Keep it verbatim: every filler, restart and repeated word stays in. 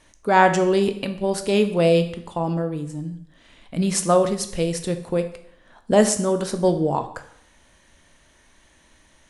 Gradually, impulse gave way to calmer reason, and he slowed his pace to a quick, less noticeable walk.